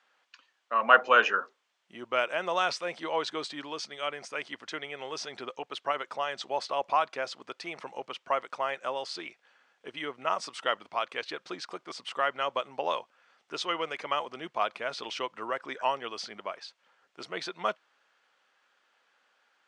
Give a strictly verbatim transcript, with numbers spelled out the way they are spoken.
Uh, my pleasure. You bet. And the last thank you always goes to you, the listening audience. Thank you for tuning in and listening to the Opus Private Client's Wealth Style Podcast with the team from Opus Private Client, L L C. If you have not subscribed to the podcast yet, please click the subscribe now button below. This way, when they come out with a new podcast, it'll show up directly on your listening device. This makes it much